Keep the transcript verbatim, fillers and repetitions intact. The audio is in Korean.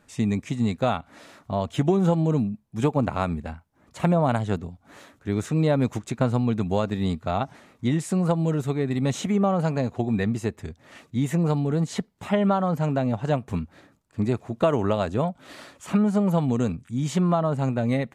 수 있는 퀴즈니까 어, 기본 선물은 무조건 나갑니다. 참여만 하셔도. 그리고 승리하면 굵직한 선물도 모아드리니까 일 승 선물을 소개해드리면 십이만 원 상당의 고급 냄비 세트, 이 승 선물은 십팔만 원 상당의 화장품, 굉장히 고가로 올라가죠. 삼 승 선물은 이십만 원 상당의